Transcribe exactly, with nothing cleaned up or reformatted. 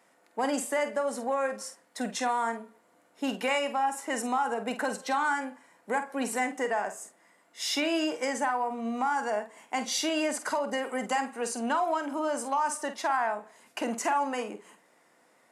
When he said those words to John, he gave us his mother because John represented us. She is our mother, and she is co-redemptress. No one who has lost a child can tell me